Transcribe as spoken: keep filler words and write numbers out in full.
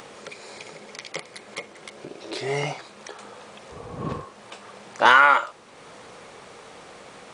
Okay. Ah!